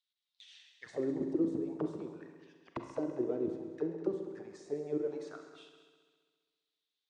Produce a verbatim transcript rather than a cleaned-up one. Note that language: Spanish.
Eso demostró ser imposible, a pesar de varios intentos de diseño realizados.